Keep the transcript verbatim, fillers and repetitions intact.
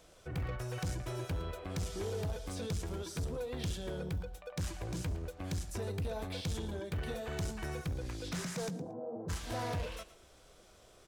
Reactive persuasion. Take action again. She said, like.